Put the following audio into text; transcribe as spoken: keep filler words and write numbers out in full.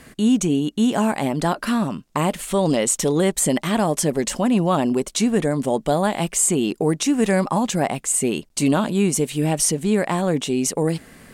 E D E R M dot com. Add fullness to lips in adults over twenty-one with Juvederm Volbella X C or Juvederm Ultra X C. Do not use if you have severe allergies or